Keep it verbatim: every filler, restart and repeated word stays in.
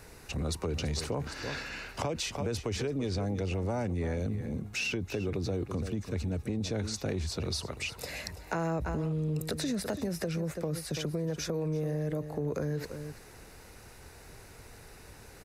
na społeczeństwo, choć bezpośrednie zaangażowanie przy tego rodzaju konfliktach i napięciach staje się coraz słabsze. A to, co się ostatnio zdarzyło w Polsce, szczególnie na przełomie roku